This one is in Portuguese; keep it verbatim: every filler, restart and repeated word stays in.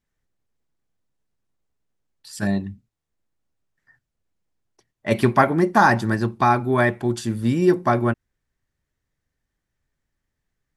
Sério. É que eu pago metade, mas eu pago a Apple T V, eu pago a...